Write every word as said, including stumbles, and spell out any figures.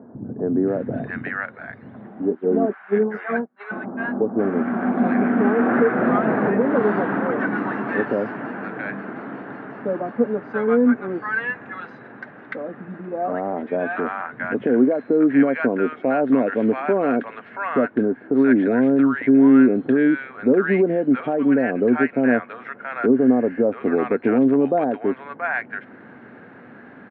And be right back. And be right back. Get ready. No, it's really like that? Like that? What's leaning? Okay. Okay. So by putting the front end, it was... So like if you do that... Ah, gotcha. Ah, gotcha. Okay, we got those okay, nuts got on. There's five nuts. On the front, on the front section is three. One, three, two, one, and three. And those three. You went ahead and those tightened down. Those are kind of... Those are not adjustable. But the ones on the back, there's...